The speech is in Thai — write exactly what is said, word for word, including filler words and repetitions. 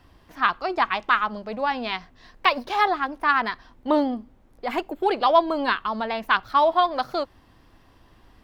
สาก็ย้ายตามมึงไปด้วยไงกับอีแค่ล้างจานอ่ะมึงอย่าให้กูพูดอีกแล้วว่ามึงอ่ะเอาแมลงสาบเข้าห้องแล้วคือ